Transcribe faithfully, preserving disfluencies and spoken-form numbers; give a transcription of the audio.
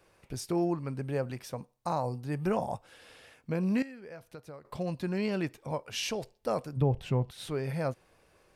pistol, men det blev liksom aldrig bra. Men nu efter att jag kontinuerligt har shottat dot shot så är helt